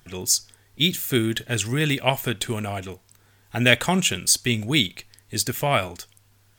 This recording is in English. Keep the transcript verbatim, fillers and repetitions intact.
idols eat food as really offered to an idol, and their conscience, being weak, is defiled.